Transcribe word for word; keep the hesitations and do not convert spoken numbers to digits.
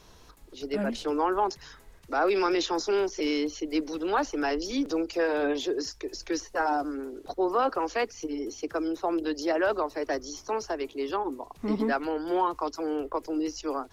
J'ai des ah, papillons oui. dans le ventre. Bah oui, moi, mes chansons, c'est, c'est des bouts de moi, c'est ma vie. Donc, euh, je, ce, que, ce que ça provoque, en fait, c'est, c'est comme une forme de dialogue, en fait, à distance avec les gens. Bon, mm-hmm. Évidemment, moins quand on, quand on est sur